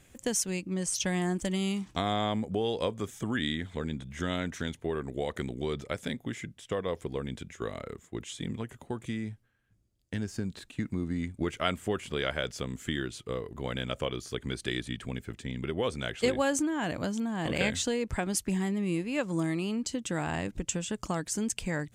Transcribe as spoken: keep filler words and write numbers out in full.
this week, Mister Anthony? Um, well, of the three, learning to drive, transport, and walk in the woods, I think we should start off with learning to drive, which seems like a quirky, innocent, cute movie, which unfortunately I had some fears uh, going in. I thought it was like Miss Daisy twenty fifteen, but it wasn't actually. It was not. It was not. Okay. Actually, premise behind the movie of learning to drive, Patricia Clarkson's character